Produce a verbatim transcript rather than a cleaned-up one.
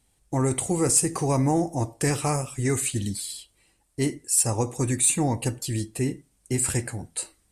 On le trouve assez couramment en terrariophilie, et sa reproduction en captivité est fréquente.